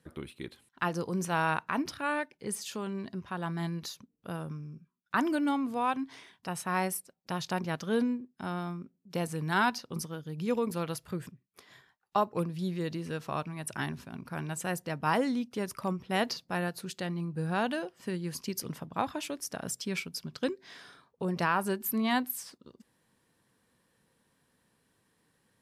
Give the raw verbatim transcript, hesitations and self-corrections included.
durchgeht? Also unser Antrag ist schon im Parlament ähm, angenommen worden. Das heißt, da stand ja drin, äh, der Senat, unsere Regierung soll das prüfen, ob und wie wir diese Verordnung jetzt einführen können. Das heißt, der Ball liegt jetzt komplett bei der zuständigen Behörde für Justiz- und Verbraucherschutz. Da ist Tierschutz mit drin. Und da sitzen jetzt